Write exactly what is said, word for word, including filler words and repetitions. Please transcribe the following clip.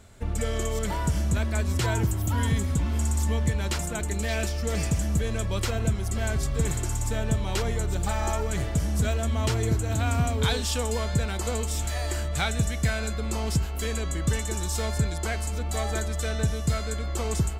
Like I just got it for free. Smoking out just like an ashtray. Been up, tell them it's match day. Tell them my way of the highway. Tell them my way of the highway. I just show up, then I ghost. I just be counting the most. Finna be bringing the sauce in his back to the cause. I just tell her to go to the coast.